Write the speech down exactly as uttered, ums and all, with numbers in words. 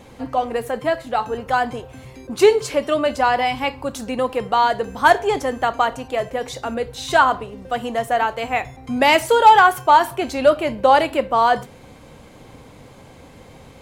कांग्रेस अध्यक्ष राहुल गांधी जिन क्षेत्रों में जा रहे हैं, कुछ दिनों के बाद भारतीय जनता पार्टी के अध्यक्ष अमित शाह भी वहीं नजर आते हैं। मैसूर और आसपास के जिलों के दौरे के बाद